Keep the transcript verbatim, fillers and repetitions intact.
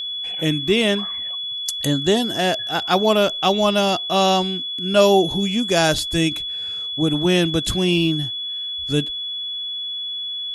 And then, and then uh, I want to, I want to um, know who you guys think would win between the